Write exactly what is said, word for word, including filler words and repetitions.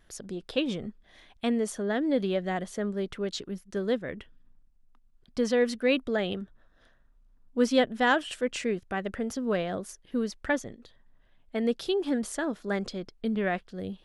of the occasion, and the solemnity of that assembly to which it was delivered, deserves great blame, was yet vouched for truth by the Prince of Wales, who was present, and the king himself lent it indirectly